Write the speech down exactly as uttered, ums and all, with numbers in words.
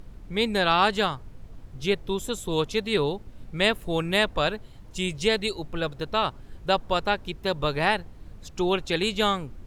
में नराज आं जे तुस सोचदे ओ में फोनै पर चीजै दी उपलब्धता दा पता कीते बगैर स्टोर चली जाङ।